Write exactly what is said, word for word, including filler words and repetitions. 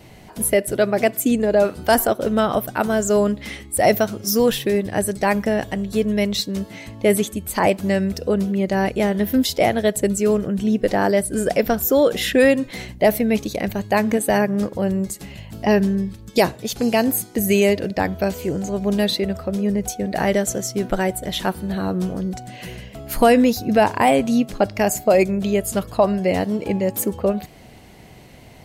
Sets oder Magazinen oder was auch immer auf Amazon. Ist einfach so schön. Also danke an jeden Menschen, der sich die Zeit nimmt und mir da ja eine fünf Sterne Rezension und Liebe da lässt. Es ist einfach so schön. Dafür möchte ich einfach Danke sagen und ähm, ja, ich bin ganz beseelt und dankbar für unsere wunderschöne Community und all das, was wir bereits erschaffen haben und freue mich über all die Podcast-Folgen, die jetzt noch kommen werden in der Zukunft.